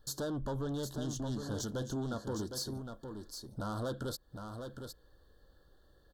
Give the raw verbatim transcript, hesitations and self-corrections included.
Stem po vlně knižních hřbetů na polici. Náhle prst, náhle prst.